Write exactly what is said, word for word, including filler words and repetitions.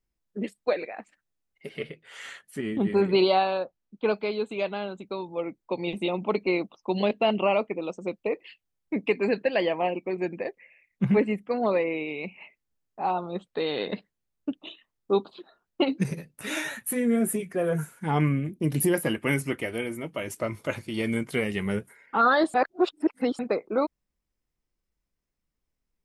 descuelgas. Sí, sí, Entonces sí. diría, creo que ellos sí ganan así como por comisión, porque pues como es tan raro que te los acepten, que te acepten la llamada del call center, pues sí es como de, ah, este, ups. Sí, no, sí, claro. Am, inclusive hasta le pones bloqueadores, ¿no? Para spam, para que ya no entre la llamada. Ah, exacto. Luego